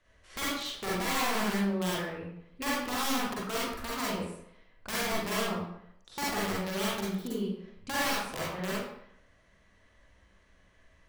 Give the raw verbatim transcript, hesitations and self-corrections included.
Fetch the bell and Larry. You're gone for great prize. Guard the bell. Keep it in the lock and key. Do not slip it.